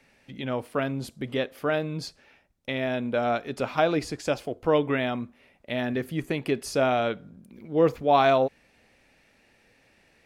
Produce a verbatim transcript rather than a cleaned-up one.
You know, friends beget friends, and uh, it's a highly successful program. And if you think it's uh, worthwhile,